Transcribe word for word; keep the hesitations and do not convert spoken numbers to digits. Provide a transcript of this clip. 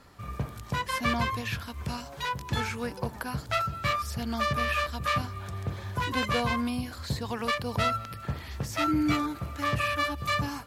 Ça n'empêchera pas de jouer aux cartes, ça n'empêchera pas de dormir sur l'autoroute, ça n'empêchera pas